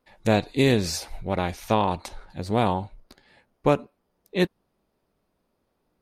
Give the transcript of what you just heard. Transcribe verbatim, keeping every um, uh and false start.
That is what I thought as well, but it